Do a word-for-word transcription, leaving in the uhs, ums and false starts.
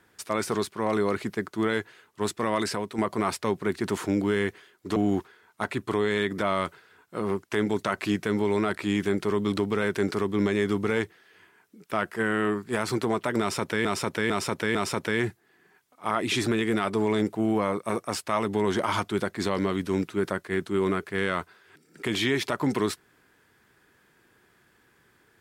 Stále sa rozprávali o architektúre, rozprávali sa o tom, ako na stavprojekte to funguje, kto, aký projekt a ten bol taký, ten bol onaký, tento robil dobre, tento robil menej dobre. Tak ja som to mal tak nasaté, nasaté, nasaté, nasaté a išli sme niekde na dovolenku a, a, a stále bolo, že aha, tu je taký zaujímavý dom, tu je také, tu je onaké a keď žiješ v takom prostredí,